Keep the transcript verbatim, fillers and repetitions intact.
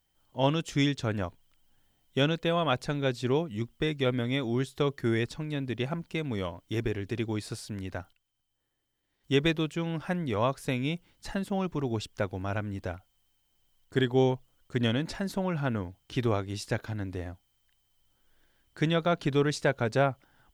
어느 주일 저녁, 여느 때와 마찬가지로 육백여 명의 울스터 교회 청년들이 함께 모여 예배를 드리고 있었습니다. 예배 도중 한 여학생이 찬송을 부르고 싶다고 말합니다. 그리고 그녀는 찬송을 한 후 기도하기 시작하는데요. 그녀가 기도를 시작하자